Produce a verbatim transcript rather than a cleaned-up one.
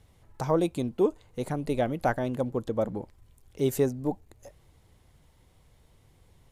তাহলে কিন্তু এখান থেকে আমি টাকা ইনকাম করতে পারবো। এই ফেসবুক